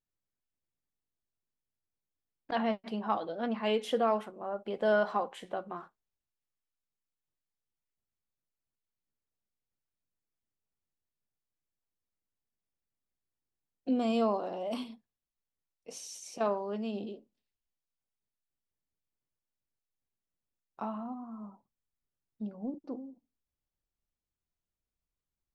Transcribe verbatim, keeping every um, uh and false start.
那还挺好的。那你还吃到什么别的好吃的吗？没有哎，小鹅你哦，牛肚